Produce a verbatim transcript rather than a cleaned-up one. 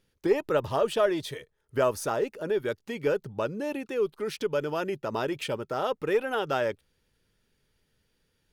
તે પ્રભાવશાળી છે! વ્યાવસાયિક અને વ્યક્તિગત બંને રીતે ઉત્કૃષ્ટ બનવાની તમારી ક્ષમતા પ્રેરણાદાયક